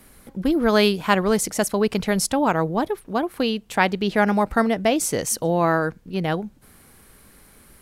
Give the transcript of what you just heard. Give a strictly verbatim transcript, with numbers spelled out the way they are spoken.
We really had a really successful weekend here in Stillwater. What if what if we tried to be here on a more permanent basis? Or, you know,